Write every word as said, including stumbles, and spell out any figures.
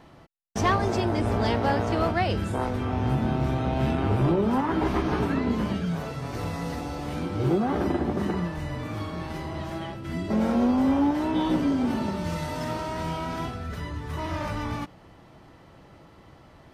Challenging this Lambo to a race.